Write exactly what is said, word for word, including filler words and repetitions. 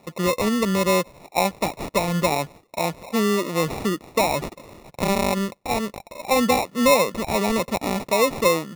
If you're in the middle of that standoff of who will shoot first. Um, and on that note, I wanted to ask also,